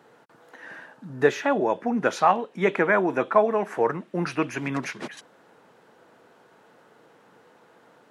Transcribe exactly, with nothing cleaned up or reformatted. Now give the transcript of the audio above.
Deixeu-ho a punt de sal i acabeu-ho de coure al forn uns dotze minuts més.